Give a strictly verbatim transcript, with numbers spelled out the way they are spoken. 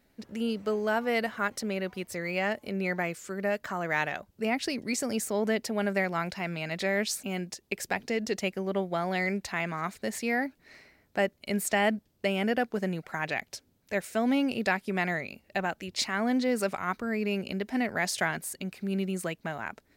the beloved Hot Tomato Pizzeria in nearby Fruita, Colorado. They actually recently sold it to one of their longtime managers and expected to take a little well-earned time off this year. But instead, they ended up with a new project. They're filming a documentary about the challenges of operating independent restaurants in communities like Moab.